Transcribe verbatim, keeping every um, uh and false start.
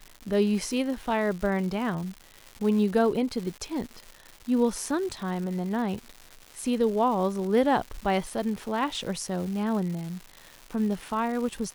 Though you see the fire burn down, when you go into the tent, you will sometime in the night see the walls lit up by a sudden flash or so now and then, from the fire which was